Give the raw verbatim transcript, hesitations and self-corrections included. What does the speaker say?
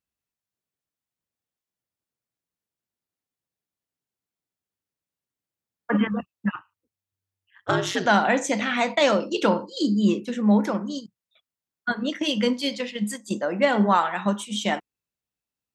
我觉得呃，是的，而且它还带有一种意义，就是某种意义。嗯，你可以根据就是自己的愿望，然后去选